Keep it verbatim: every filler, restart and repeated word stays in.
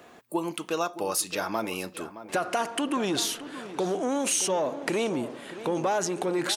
quanto pela posse de armamento. Tratar tudo isso como um só crime, com base em conexões